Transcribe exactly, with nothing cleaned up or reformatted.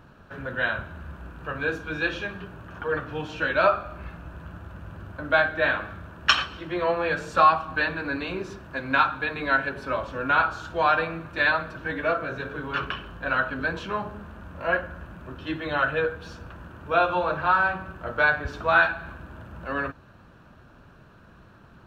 from the ground. From this position, we're going to pull straight up and back down, keeping only a soft bend in the knees and not bending our hips at all. So we're not squatting down to pick it up as if we would in our conventional. All right, we're keeping our hips level and high, our back is flat, and we're going to